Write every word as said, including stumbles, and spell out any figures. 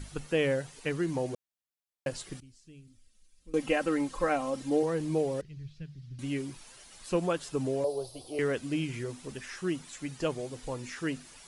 But there, every moment, could be seen. For the gathering crowd more and more intercepted the view. So much the more was the air at leisure, for the shrieks redoubled upon shriek.